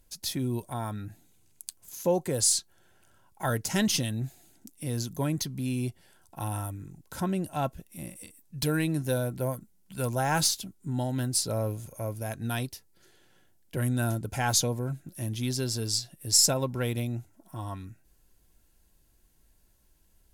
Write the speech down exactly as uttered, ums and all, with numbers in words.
to um, focus our attention is going to be um, coming up during the, the the last moments of, of that night, during the, the Passover, and Jesus is is celebrating um,